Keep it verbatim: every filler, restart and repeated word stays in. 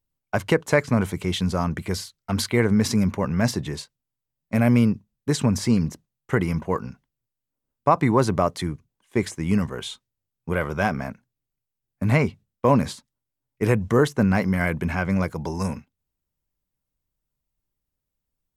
I've kept text notifications on because I'm scared of missing important messages. And I mean, this one seemed pretty important. Poppy was about to fix the universe, whatever that meant. And hey, bonus, it had burst the nightmare I'd been having like a balloon.